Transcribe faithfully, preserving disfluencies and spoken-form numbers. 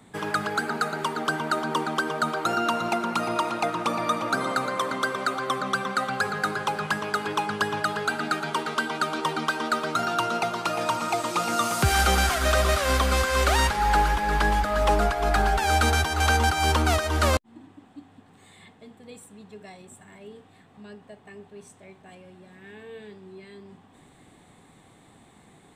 Today's video guys ay magtatang twister tayo. Yan, yan.